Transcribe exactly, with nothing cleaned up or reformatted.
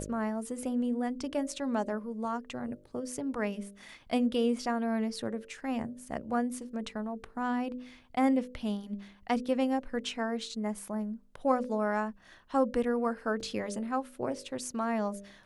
smiles as Amy leant against her mother, who locked her in a close embrace and gazed on her in a sort of trance, at once of maternal pride and of pain, at giving up her cherished nestling. Poor Laura! How bitter were her tears, and how forced her smiles,